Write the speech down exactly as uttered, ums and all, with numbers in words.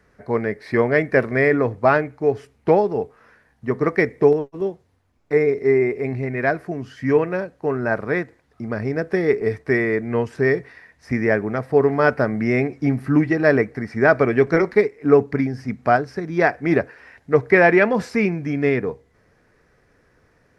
conexión a internet, los bancos, todo. Yo creo que todo eh, eh, en general funciona con la red. Imagínate, este, no sé si de alguna forma también influye la electricidad, pero yo creo que lo principal sería, mira, nos quedaríamos sin dinero.